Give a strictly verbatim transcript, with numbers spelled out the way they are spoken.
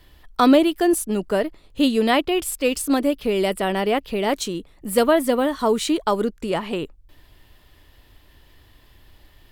American snooker ही United स्टेट्समध्ये खेळल्या जाणाऱ्या खेळाची जवळजवळ हौशी आवृत्ती आहे.